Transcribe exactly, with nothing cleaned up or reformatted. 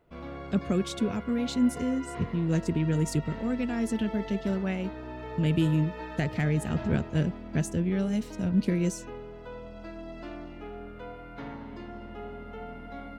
approach to operations is. If you like to be really super organized in a particular way, maybe you that carries out throughout the rest of your life. So I'm curious.